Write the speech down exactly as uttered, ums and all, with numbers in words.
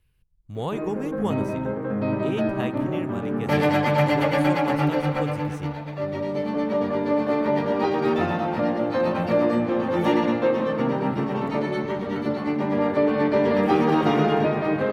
মই গমেই পোৱা নাছিলো এই ঠাইখিনিৰ মালিকে যে যোৱা বছৰ মাষ্টাৰছেফত জিকিছিল।